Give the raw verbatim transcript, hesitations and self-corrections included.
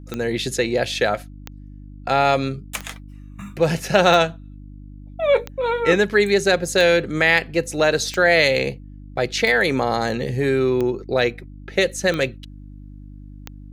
in there. You should say yes, chef. Um, but uh, in the previous episode, Matt gets led astray by Cherrymon, who like pits him against